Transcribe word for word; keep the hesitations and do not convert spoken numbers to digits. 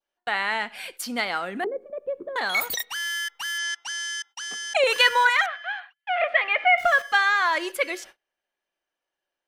아, 지나야 얼마나 지났겠어요? 이게 뭐야? 세상에 페퍼 아빠 이 책을